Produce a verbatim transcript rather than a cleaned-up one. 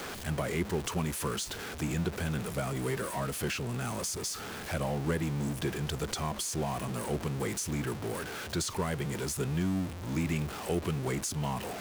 And by April twenty-first, the independent evaluator Artificial Analysis had already moved it into the top slot on their open weights leaderboard, describing it as the new leading open weights model.